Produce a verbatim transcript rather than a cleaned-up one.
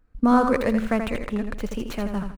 Margaret and Frederick looked at each other.